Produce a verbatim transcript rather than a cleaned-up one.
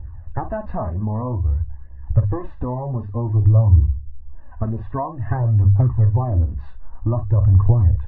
At that time, moreover, the first storm was overblown, and the strong hand of outward violence locked up in quiet.